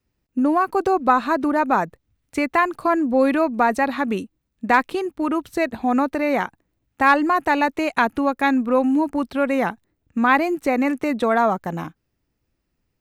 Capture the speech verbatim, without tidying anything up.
ᱱᱚᱣᱟ ᱠᱚᱫᱚ ᱵᱟᱦᱟᱫᱩᱨᱟᱵᱟᱫᱽ ᱪᱮᱛᱟᱱ ᱠᱷᱚᱱ ᱵᱷᱳᱭᱨᱚᱵᱽ ᱵᱟᱡᱟᱨ ᱦᱟᱹᱵᱤᱡ ᱫᱟᱹᱠᱷᱤᱱᱼᱯᱩᱨᱩᱵᱽ ᱥᱮᱫ ᱦᱚᱱᱚᱛ ᱨᱮᱭᱟᱜ ᱛᱟᱞᱢᱟ ᱛᱟᱞᱟᱛᱮ ᱟᱹᱛᱩ ᱟᱠᱟᱱ ᱵᱨᱚᱦᱢᱚᱯᱩᱛᱨᱚ ᱨᱮᱭᱟᱜ ᱢᱟᱨᱮᱱ ᱪᱮᱱᱮᱞ ᱛᱮ ᱡᱚᱲᱟᱣ ᱟᱠᱟᱱᱟ ᱾